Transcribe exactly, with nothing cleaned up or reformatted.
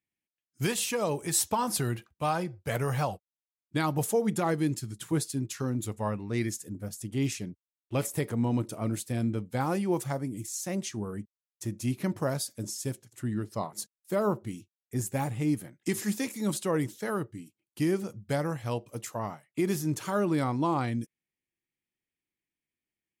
This show is sponsored by BetterHelp. Now, before we dive into the twists and turns of our latest investigation, let's take a moment to understand the value of having a sanctuary to decompress and sift through your thoughts. Therapy is that haven. If you're thinking of starting therapy, give BetterHelp a try. It is entirely online.